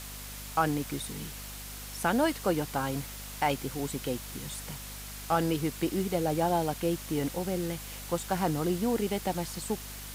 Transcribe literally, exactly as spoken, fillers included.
Anni kysyi. Sanoitko jotain? Äiti huusi keittiöstä. Anni hyppi yhdellä jalalla keittiön ovelle, koska hän oli juuri vetämässä suppua.